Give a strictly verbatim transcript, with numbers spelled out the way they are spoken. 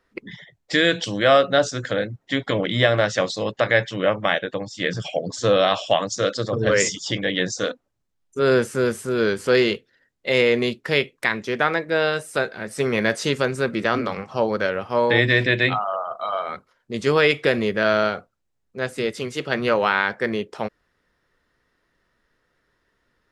就是主要那时可能就跟我一样的，小时候大概主要买的东西也是红色啊、黄色这种很喜对，庆的颜色。是是是，所以，诶，你可以感觉到那个新呃新年的气氛是比较嗯，浓厚的，然对后，呃对对对，呃，你就会跟你的那些亲戚朋友啊，跟你同